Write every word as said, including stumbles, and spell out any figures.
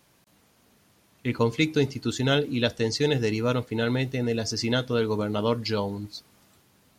El conflicto institucional y las tensiones derivaron finalmente en el asesinato del gobernador Jones.